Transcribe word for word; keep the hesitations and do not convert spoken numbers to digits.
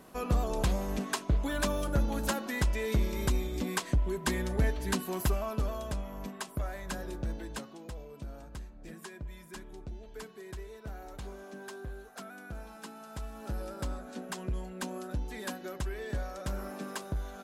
We don't know what's a big day. We've been waiting for so long. Finally, baby, Jacola. There's a busy cuckoo, baby, they la go. Ah, Mulungu, Tianga, prayer.